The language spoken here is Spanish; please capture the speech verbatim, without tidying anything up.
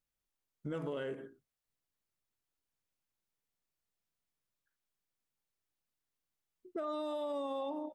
No, pues, no.